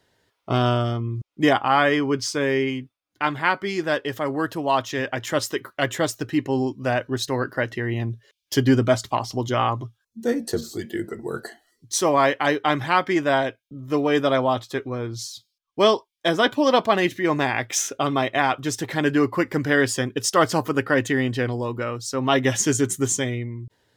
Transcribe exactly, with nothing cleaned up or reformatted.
Um, yeah, I would say I'm happy that if I were to watch it, I trust that I trust the people that restore at Criterion to do the best possible job. They typically do good work. So I, I, I'm happy that the way that I watched it was, well, as I pull it up on H B O Max on my app, just to kind of do a quick comparison, it starts off with the Criterion Channel logo. So my guess is it's the same